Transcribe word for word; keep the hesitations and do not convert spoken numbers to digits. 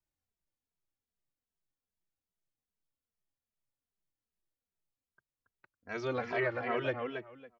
عايز اقول لك حاجه، اللي انا هقول لك